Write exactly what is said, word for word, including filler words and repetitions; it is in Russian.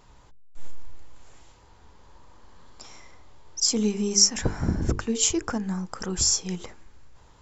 телевизор включи канал карусель